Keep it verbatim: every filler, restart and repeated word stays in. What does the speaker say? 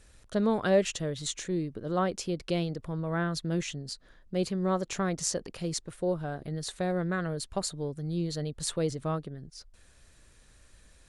Clement urged her, it is true, but the light he had gained upon Morin's motions made him rather try to set the case before her in as fair a manner as possible than use any persuasive arguments.